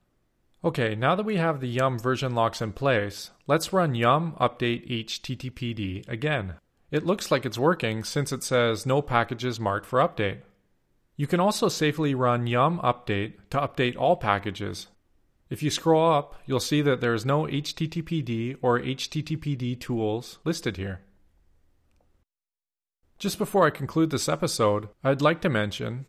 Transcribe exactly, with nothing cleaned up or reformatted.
Okay, now that we have the Yum version locks in place, let's run yum update H T T P D again. It looks like it's working since it says no packages marked for update. You can also safely run yum update to update all packages. If you scroll up, you'll see that there is no H T T P D or H T T P D tools listed here. Just before I conclude this episode, I'd like to mention